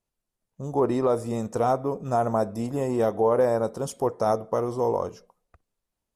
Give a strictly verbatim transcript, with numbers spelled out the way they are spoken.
Um gorila havia entrado na armadilha e agora era transportado para o zoológico.